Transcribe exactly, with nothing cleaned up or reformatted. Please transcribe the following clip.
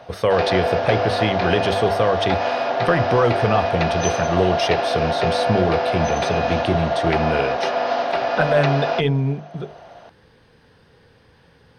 authority of the papacy, religious authority, very broken up into different lordships and some smaller kingdoms that are beginning to emerge. And then in the